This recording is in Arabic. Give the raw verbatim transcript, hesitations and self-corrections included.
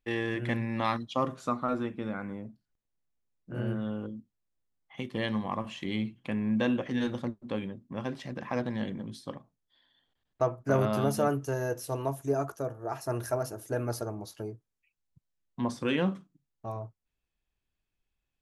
آه، مم. كان عن شاركس أو حاجة زي كده يعني. مم. آه، حيتان وما اعرفش ايه، كان ده الوحيد اللي دخلته اجنبي، ما دخلتش حاجه حاجة تانية اجنبي الصراحه. طب لو ت- مثلا ت- تصنف لي اكتر احسن خمس افلام مثلا مصرية. فمصريه، اه.